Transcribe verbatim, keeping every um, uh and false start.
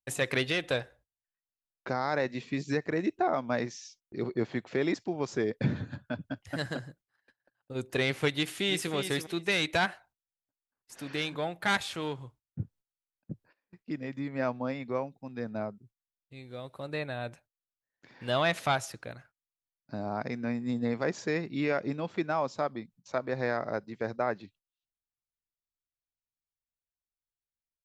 Você acredita? Cara, é difícil de acreditar, mas eu, eu fico feliz por você. O trem foi difícil, moço. Eu Difícil, mas estudei, tá? Estudei igual um cachorro, Que nem de minha mãe, igual um condenado. igual um condenado. Não é fácil, cara. Ah, e nem, e nem vai ser. E, a- e no final, sabe? Sabe a, rea- a de verdade?